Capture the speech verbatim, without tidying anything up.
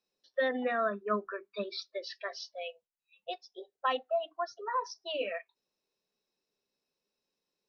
Vanilla yogurt tastes disgusting. Its eat-by date was last year.